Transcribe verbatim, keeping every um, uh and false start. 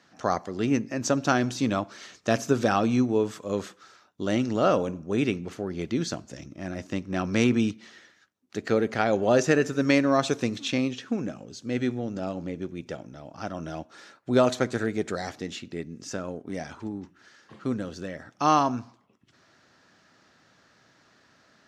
properly. And, and sometimes, you know, that's the value of, of laying low and waiting before you do something. And I think now maybe Dakota Kai was headed to the main roster. Things changed. Who knows? Maybe we'll know. Maybe we don't know. I don't know. We all expected her to get drafted. She didn't. So yeah, who, who knows there? Um,